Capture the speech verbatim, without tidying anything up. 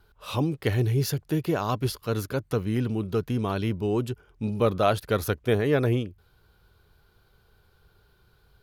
ہم کہہ نہیں سکتے کہ آپ اس قرض کا طویل مدتی مالی بوجھ برداشت کر سکتے ہیں یا نہیں۔